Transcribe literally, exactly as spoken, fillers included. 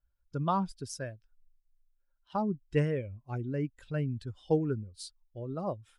The Master said, "How dare I lay claim to holiness or love?